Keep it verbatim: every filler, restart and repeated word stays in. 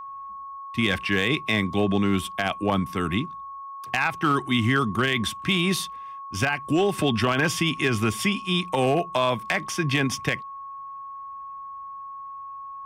T F J, and Global News at one thirty. After we hear Greg's piece, Zach Wolf will join us. He is the C E O of Exigence Tech.